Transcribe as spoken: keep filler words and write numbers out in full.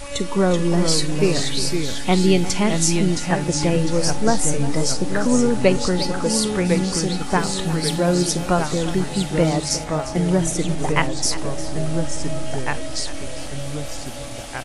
to grow less fierce, and the intense heat of the day was lessened as the cooler vapors of the springs and fountains rose above their leafy beds and rested in the atmosphere.